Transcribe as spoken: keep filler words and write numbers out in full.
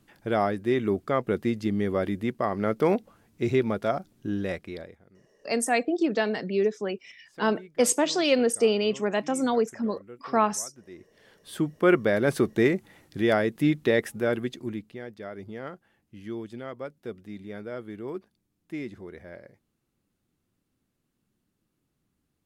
ਰਾਜ ਦੇ ਲੋਕਾਂ ਪ੍ਰਤੀ ਜ਼ਿੰਮੇਵਾਰੀ ਦੀ ਭਾਵਨਾ ਤੋਂ ਇਹ ਮਤਾ ਲੈ ਕੇ ਆਏ ਹਨ। And so I think you've done that beautifully, um, especially in this day and age where that doesn't always come across. Super balance ਉੱਤੇ ਰਿਆਇਤੀ ਟੈਕਸ ਦਰ ਵਿੱਚ ਉਲੀਕੀਆਂ ਜਾ ਰਹੀਆਂ ਯੋਜਨਾਬੱਧ ਤਬਦੀਲੀਆਂ ਦਾ ਵਿਰੋਧ ਤੇਜ਼ ਹੋ ਰਿਹਾ ਹੈ।